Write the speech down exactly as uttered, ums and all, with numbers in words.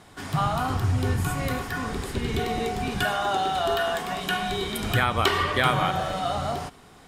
क्या बात क्या बात।